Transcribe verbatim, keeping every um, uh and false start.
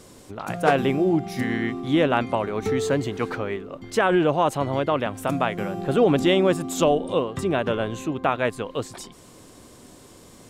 来，在林务局一叶兰保留区申请就可以了。假日的话，常常会到两三百个人。可是我们今天因为是周二，进来的人数大概只有二十几。